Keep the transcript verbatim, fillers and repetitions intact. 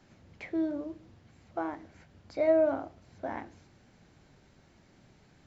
two five zero five.